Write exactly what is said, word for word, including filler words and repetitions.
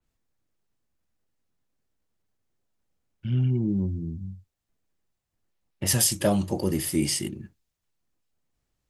Mm, esa sí está un poco difícil.